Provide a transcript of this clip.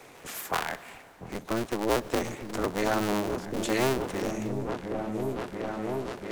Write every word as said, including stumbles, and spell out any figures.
fare. E quante volte troviamo gente